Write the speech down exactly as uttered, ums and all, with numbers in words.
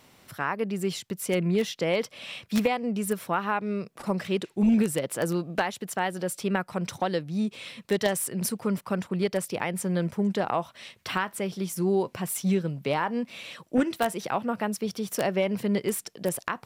Frage, die sich speziell mir stellt. Wie werden diese Vorhaben konkret umgesetzt? Also beispielsweise das Thema Kontrolle. Wie wird das in Zukunft kontrolliert, dass die einzelnen Punkte auch tatsächlich so passieren werden? Und was ich auch noch ganz wichtig zu erwähnen finde, ist das Abkommen